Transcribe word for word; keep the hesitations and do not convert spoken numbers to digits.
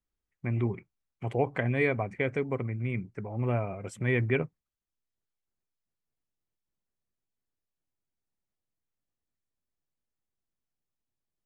من دول. متوقع ان هي بعد كده تكبر من ميم تبقى عملة رسمية كبيرة.